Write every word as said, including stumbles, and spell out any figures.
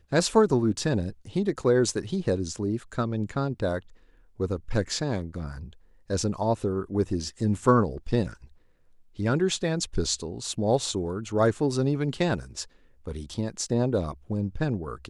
As for the lieutenant, he declares that he had his leaf come in contact with a Pecsin gun as an author with his infernal pen. He understands pistols, small swords, rifles, and even cannons, but he can't stand up when pen work